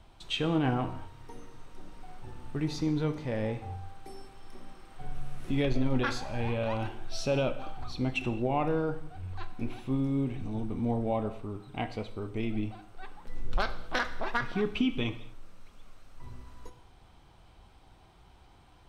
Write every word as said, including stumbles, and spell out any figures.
Just chilling out. Everybody seems okay. If you guys notice, I uh, set up some extra water and food and a little bit more water for access for a baby. I hear peeping.